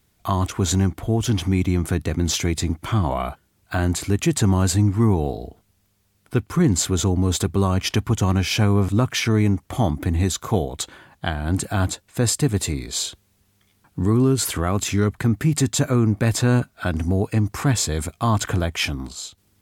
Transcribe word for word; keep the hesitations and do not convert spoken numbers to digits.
art was an important medium for demonstrating power and legitimizing rule. The prince was almost obliged to put on a show of luxury and pomp in his court and at festivities. Rulers throughout Europe competed to own better and more impressive art collections.